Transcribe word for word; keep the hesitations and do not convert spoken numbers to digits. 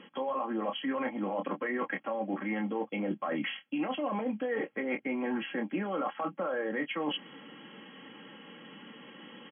todas las violaciones y los atropellos que están ocurriendo en el país. Y no solamente eh, en el sentido de la falta de derechos